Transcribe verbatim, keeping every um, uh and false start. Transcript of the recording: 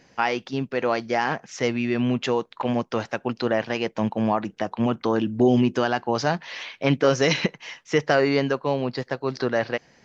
hiking, pero allá se vive mucho como toda esta cultura de reggaetón, como ahorita, como todo el boom y toda la cosa. Entonces se está viviendo como mucho esta cultura de reggaetón.